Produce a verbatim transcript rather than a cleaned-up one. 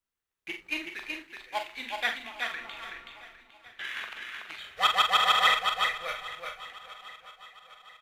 The incident of investment is one, one, one, one, one, one, one, one, one.